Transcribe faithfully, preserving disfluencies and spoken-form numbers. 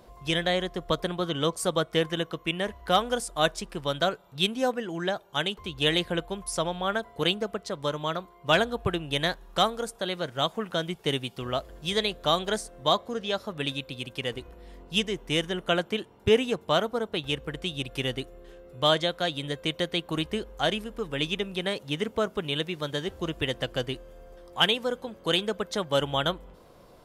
இரண்டாயிரத்து பத்தொன்பது லோக்சபா தேர்தலுக்கு பின்னர் காங்கிரஸ் ஆட்சிக்கு வந்தால் இந்தியாவில் உள்ள அனைத்து ஏழைகளுக்கும் சமமான குறைந்தபட்ச வருமானம் வழங்கப்படும் என காங்கிரஸ் தலைவர் ராகுல் காந்தி தெரிவித்துள்ளார். இதனை காங்கிரஸ் வாக்குறுதியாக வெளியிட்டு இருக்கிறது. இது தேர்தல் களத்தில் பெரிய பரபரப்பை ஏற்படுத்தி இருக்கிறது. பாஜக இந்த திட்டத்தை குறித்து அறிவிப்பு வெளியிடும் என எதிர்பார்ப்பு நிலவி வந்தது குறிப்பிடத்தக்கது. அனைவருக்கும் குறைந்தபட்ச வருமானம்,